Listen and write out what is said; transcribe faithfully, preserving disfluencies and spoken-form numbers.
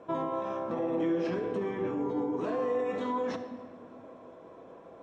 Mon Dieu, je te louerai tout le jour.